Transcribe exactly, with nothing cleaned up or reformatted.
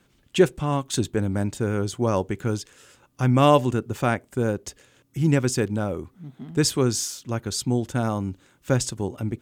Jeff Parks has been a mentor as well, because I marveled at the fact that he never said no. Mm-hmm. This was like a small town festival, and be-